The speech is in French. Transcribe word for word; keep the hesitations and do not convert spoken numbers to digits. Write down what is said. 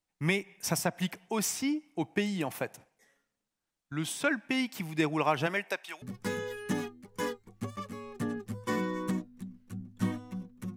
Mais ça s'applique aussi aux pays, en fait. Le seul pays qui vous déroulera jamais le tapis rouge...